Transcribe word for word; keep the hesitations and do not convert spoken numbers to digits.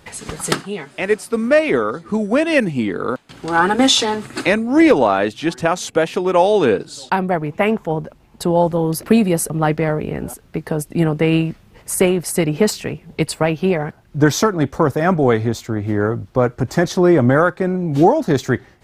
So what's in here? And it's the mayor who went in here. We're on a mission. And realized just how special it all is. I'm very thankful to all those previous librarians because, you know, they saved city history. It's right here. There's certainly Perth Amboy history here, but potentially American world history.